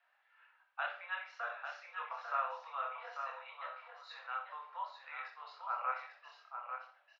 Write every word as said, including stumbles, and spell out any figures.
Al finalizar el siglo pasado todavía seguían funcionando dos de estos arrastres.